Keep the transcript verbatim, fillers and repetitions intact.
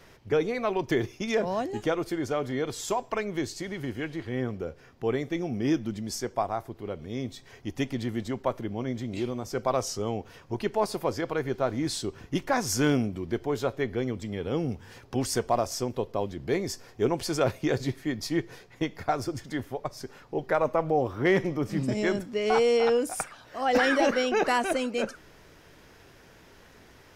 Ganhei na loteria Olha. e quero utilizar o dinheiro só para investir e viver de renda. Porém, tenho medo de me separar futuramente e ter que dividir o patrimônio em dinheiro na separação. O que posso fazer para evitar isso? E casando, depois de já ter ganho o dinheirão por separação total de bens, eu não precisaria dividir em caso de divórcio. O cara tá morrendo de medo. Meu Deus! Olha, ainda bem que tá ascendente.